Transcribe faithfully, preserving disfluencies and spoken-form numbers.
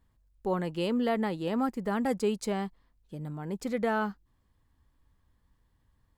போன கேம்ல நான் ஏமாத்தி தான்டா ஜெயிச்சேன். என்ன மன்னிச்சிடுடா.